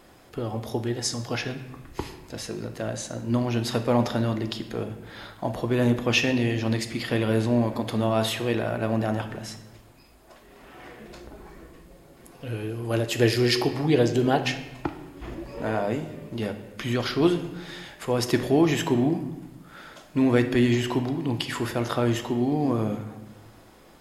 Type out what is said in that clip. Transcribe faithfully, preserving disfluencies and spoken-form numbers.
en Pro B la saison prochaine? Ça, ça vous intéresse ça? Non, je ne serai pas l'entraîneur de l'équipe en Pro B l'année prochaine et j'en expliquerai les raisons quand on aura assuré la, l'avant-dernière place. Euh, voilà, tu vas jouer jusqu'au bout, il reste deux matchs. Ah oui, il y a plusieurs choses. Il faut rester pro jusqu'au bout. Nous, on va être payé jusqu'au bout, donc il faut faire le travail jusqu'au bout. Euh,